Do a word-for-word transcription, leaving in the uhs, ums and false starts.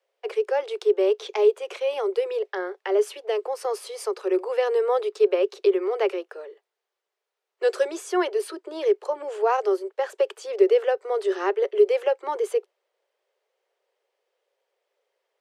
agricole du Québec a été créé en deux mille un à la suite d'un consensus entre le gouvernement du Québec et le monde agricole. Notre mission est de soutenir et promouvoir dans une perspective de développement durable le développement des secteurs